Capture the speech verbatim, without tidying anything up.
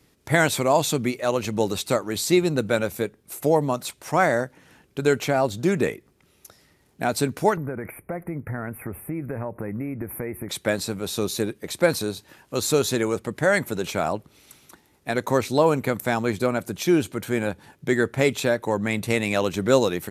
Parents would also be eligible to start receiving the benefit four months prior to their child's due date. Now, it's important that expecting parents receive the help they need to face expensive associated expenses associated with preparing for the child. And of course, low-income families don't have to choose between a bigger paycheck or maintaining eligibility for